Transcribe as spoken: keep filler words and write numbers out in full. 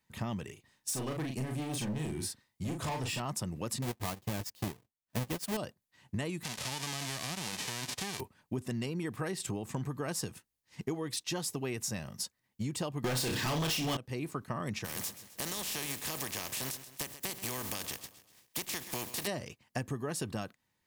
comedy, celebrity interviews, or news, you call the shots on what's in your podcast queue. And guess what? Now you can call them on your auto insurance too with the Name Your Price tool from Progressive. It works just the way it sounds. You tell Progressive how much you want to pay for car insurance, and they'll show you coverage options that fit your budget. Get your quote today at progressive dot com.